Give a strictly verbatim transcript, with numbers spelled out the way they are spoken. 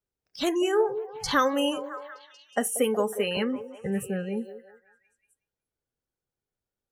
Can you tell me a single theme in this movie?